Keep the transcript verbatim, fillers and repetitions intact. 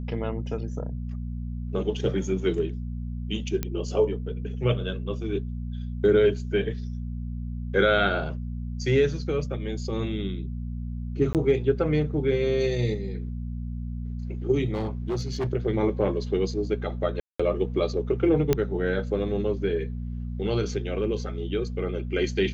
que me da mucha risa. No, mucha risa ese güey. Pinche dinosaurio, pendejo. Bueno, ya no sé si... Pero este... Era... Sí, esos juegos también son... ¿Qué jugué? Yo también jugué... Uy, no. Yo sí siempre fui malo para los juegos esos de campaña a largo plazo. Creo que lo único que jugué fueron unos de... Uno del Señor de los Anillos, pero en el PlayStation